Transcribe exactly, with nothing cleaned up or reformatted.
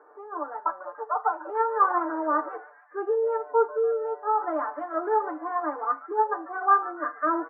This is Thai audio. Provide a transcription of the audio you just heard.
ไม่เอาอะไรมาวัดก็เคยเรื่องอะไรมาวัดเนี่ยคือยิ่งเงียบพูดยิ่งไม่ชอบเลยอ่ะเรื่องแล้วเรื่องมันแค่อะไรวะเรื่องมันแค่ว่ามึงอ่ะเอา